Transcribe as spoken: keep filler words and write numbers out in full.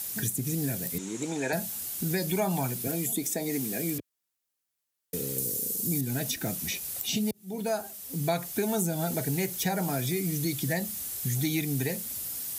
kırk sekiz milyarda elli yedi milyara ve duran varlıklarına yüz seksen yedi milyara yüz milyona çıkartmış. Şimdi burada baktığımız zaman bakın net kar marjı yüzde ikiden yüzde yirmi bire